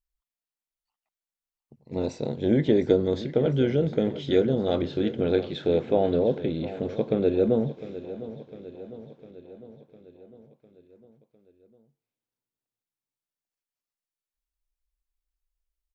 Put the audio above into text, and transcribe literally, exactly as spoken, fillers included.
Ouais, ça. J'ai vu qu'il y avait quand même aussi pas mal de jeunes quand même qui allaient en Arabie Saoudite malgré qu'ils soient forts en Europe et ils font le choix quand même d'aller là-bas, hein.